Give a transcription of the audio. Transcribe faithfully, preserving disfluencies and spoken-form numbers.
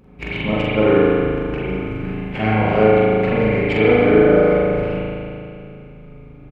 much better panel head between each other.